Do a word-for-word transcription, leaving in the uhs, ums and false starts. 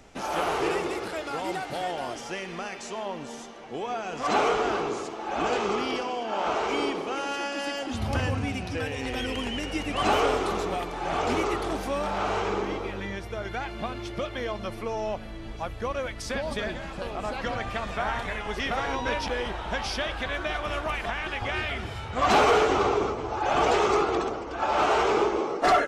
From Saint-Maxence, Oise, le Lion, Ivan Mendy. Il est malheureux, Mendy était trop fort ce soir. Il était trop fort. Immediately as though that punch put me on the floor. I've got to accept it, and I've got to come back. And it was Ivan Mendy has shaken him there with a right hand again.